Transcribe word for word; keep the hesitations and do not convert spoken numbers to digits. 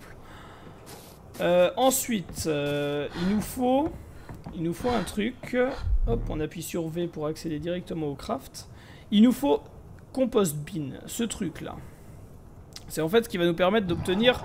Euh, ensuite, euh, il nous faut, il nous faut un truc. Hop, on appuie sur V pour accéder directement au craft. Il nous faut compost bin, ce truc là. C'est en fait ce qui va nous permettre d'obtenir